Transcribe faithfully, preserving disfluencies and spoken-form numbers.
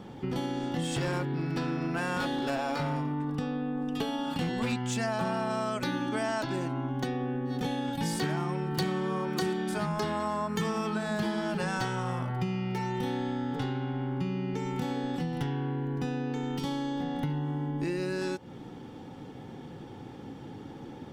shouting out loud. Reach out and grab it. Sound comes a tumbling out. It